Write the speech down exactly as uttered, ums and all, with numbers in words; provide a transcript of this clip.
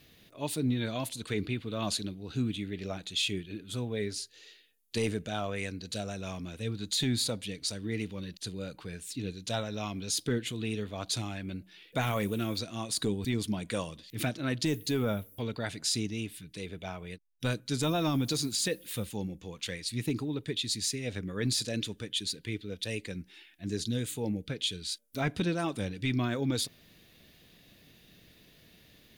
Often, you know, after the Queen, people would ask, you know, well, who would you really like to shoot? And it was always David Bowie and the Dalai Lama. They were the two subjects I really wanted to work with. You know, the Dalai Lama, the spiritual leader of our time, and Bowie, when I was at art school, he was my god. In fact, and I did do a holographic C D for David Bowie. But the Dalai Lama doesn't sit for formal portraits. If you think all the pictures you see of him are incidental pictures that people have taken, and there's no formal pictures, I put it out there, and it'd be my almost